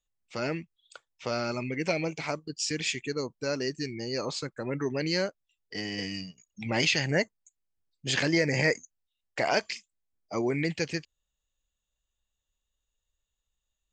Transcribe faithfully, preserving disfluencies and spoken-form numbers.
فاهم؟ فلما جيت عملت حبة سيرش كده وبتاع، لقيت ان هي اصلا كمان رومانيا آه، المعيشة هناك مش غالية نهائي كأكل، او ان انت